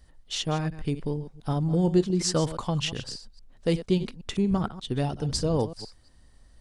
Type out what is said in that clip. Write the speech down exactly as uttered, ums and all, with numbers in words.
Shy people are morbidly self-conscious. They think too much about themselves.